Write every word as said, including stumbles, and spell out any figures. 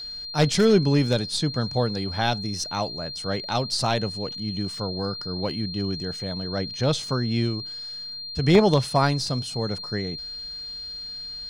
I truly believe that it's super important that you have these outlets, right, outside of what you do for work or what you do with your family, right, just for you to be able to find some sort of create.